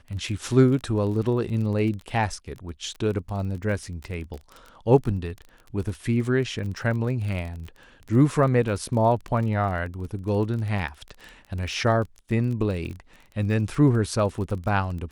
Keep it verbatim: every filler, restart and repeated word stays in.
and she flew to a little inlaid casket which stood upon the dressing-table, opened it with a feverish and trembling hand, drew from it a small poignard with a golden haft and a sharp, thin blade, and then threw herself with a bound